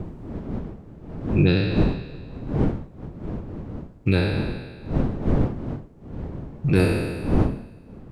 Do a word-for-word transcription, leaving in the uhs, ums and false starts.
네. 네. 네.